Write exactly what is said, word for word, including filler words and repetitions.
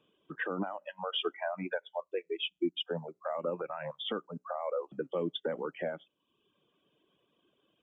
turnout in Mercer County. That's one thing they should be extremely proud of, and I am certainly proud of the votes that were cast.